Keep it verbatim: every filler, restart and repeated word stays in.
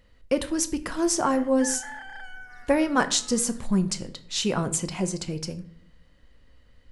It was because I was very much disappointed, she answered, hesitating.